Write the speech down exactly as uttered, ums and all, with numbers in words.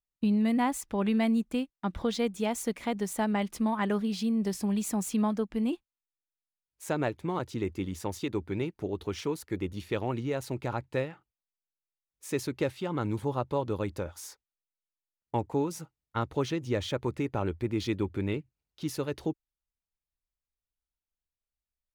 Une menace pour l'humanité, un projet d'I A secret de Sam Altman à l'origine de son licenciement d'OpenAI? Sam Altman a-t-il été licencié d'OpenAI pour autre chose que des différends liés à son caractère? C'est ce qu'affirme un nouveau rapport de Reuters. En cause, un projet d'I A chapeauté par le P D G d'OpenAI, qui serait trop